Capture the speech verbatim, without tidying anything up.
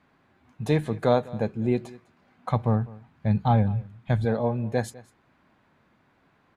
They forgot that lead, copper, and iron have their own destinies.